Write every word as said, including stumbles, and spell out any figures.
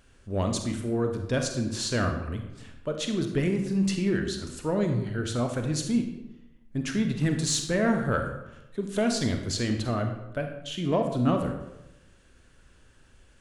once before the destined ceremony, but she was bathed in tears and throwing herself at his feet, entreated him to spare her, confessing at the same time that she loved another.